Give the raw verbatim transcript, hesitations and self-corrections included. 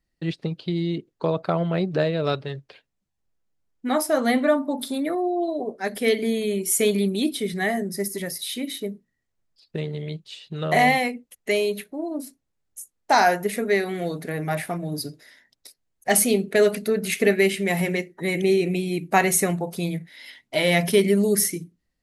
Eles têm que colocar uma ideia lá dentro. Nossa, lembra um pouquinho aquele Sem Limites, né? Não sei se tu já assististe. Sem limite, não. É, que tem, tipo. Tá, deixa eu ver um outro, é mais famoso. Assim, pelo que tu descreveste, me, arreme- me, me pareceu um pouquinho. É aquele Lucy.